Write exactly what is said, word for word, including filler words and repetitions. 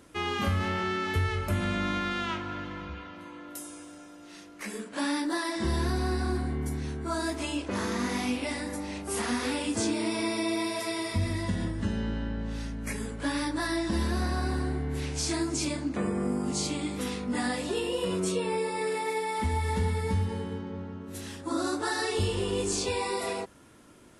Goodbye, my love， 我的爱人，再见。Goodbye, my love， 相见不知哪一天。我把一切。